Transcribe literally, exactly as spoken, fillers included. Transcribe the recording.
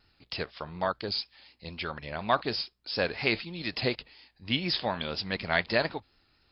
tip from Marcus in Germany. Now Marcus said, hey, if you need to take these formulas and make an identical